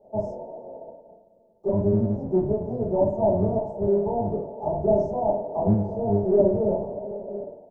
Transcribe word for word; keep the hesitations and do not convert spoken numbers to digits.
Comme des milliers de bébés et d'enfants meurent sous les bombes à Gaza, en Ukraine et ailleurs.